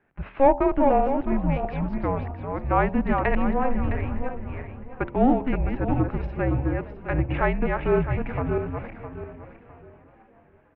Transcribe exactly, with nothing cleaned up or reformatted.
The fog of the last few weeks was gone, neither did any rivalry, but all things had a look of sameness and a kind of perfect colour.